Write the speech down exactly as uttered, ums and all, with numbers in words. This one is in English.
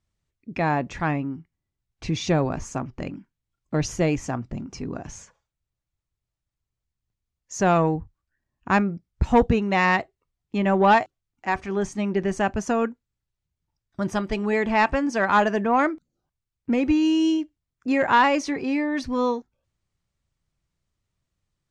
God trying to show us something or say something to us. So I'm hoping that, you know what, after listening to this episode, when something weird happens or out of the norm, maybe your eyes or ears will